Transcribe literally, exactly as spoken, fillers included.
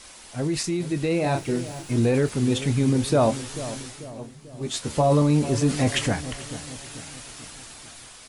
I received the day after a letter from Mister Hume himself, of which the following is an extract.